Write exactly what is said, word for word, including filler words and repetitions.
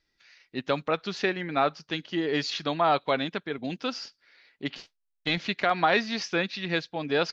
Então, para tu ser eliminado, tu tem que... Eles te dão uma quarenta perguntas e quem ficar mais distante de responder as